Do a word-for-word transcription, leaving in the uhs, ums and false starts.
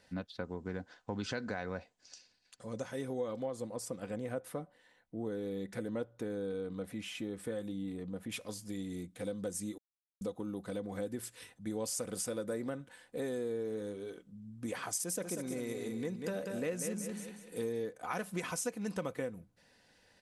نفسك وكده، هو بيشجع الواحد. هو ده حقيقي، هو معظم اصلا اغانيه هادفه وكلمات، آه، مفيش فعلي، مفيش قصدي كلام بذيء. ده كله كلامه هادف، بيوصل رساله دايما. آه، بيحسسك ان ان انت لازم، آه، عارف، بيحسسك ان انت مكانه.